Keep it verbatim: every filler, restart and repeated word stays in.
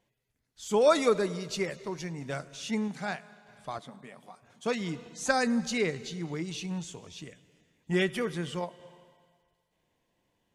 所有的一切都是你的心态发生变化。所以三界即唯心所现，也就是说，